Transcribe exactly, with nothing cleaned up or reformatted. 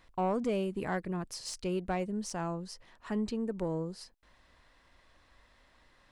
All day the Argonauts stayed by themselves, hunting the bulls.